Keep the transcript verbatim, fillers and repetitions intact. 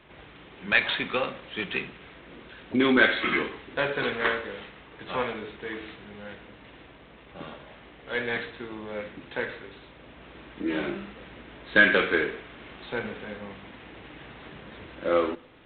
Mexico City. New Mexico. That's in America. It's oh. one of the states in America. Oh. Right next to uh, Texas. Yeah. Santa Fe. Santa Fe. Oh. Uh,